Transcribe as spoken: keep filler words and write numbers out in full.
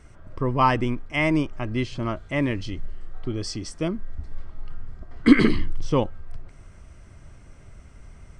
providing any additional energy to the system. So